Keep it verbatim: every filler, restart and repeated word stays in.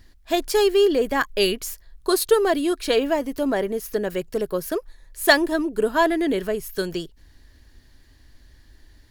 HIV లేదా AIDS, కుష్టు మరియు క్షయవ్యాధితో మరణిస్తున్న వ్యక్తుల కోసం సంఘం గృహాలను నిర్వహిస్తుంది.